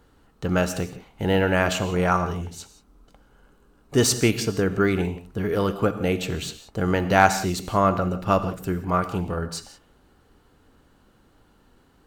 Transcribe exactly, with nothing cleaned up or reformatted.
domestic and international realities. This speaks of their breeding, their ill-equipped natures, their mendacities pawned on the public through mockingbirds,